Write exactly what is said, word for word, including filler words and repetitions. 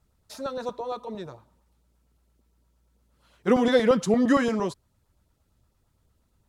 신앙에서 떠날 겁니다. 여러분, 우리가 이런 종교인으로서